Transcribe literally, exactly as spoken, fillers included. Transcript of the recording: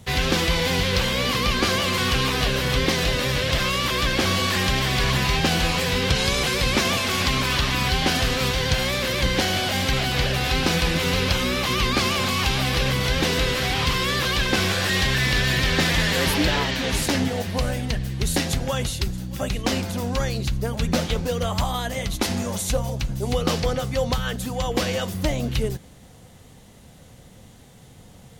Vacantly deranged. Now we got you build a hard edge to your soul, and we'll open up your mind to a way of thinking.